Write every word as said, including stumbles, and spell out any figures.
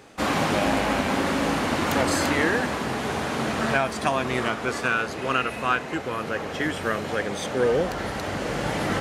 Press here. Now it's telling me that this has one out of five coupons I can choose from, so I can scroll.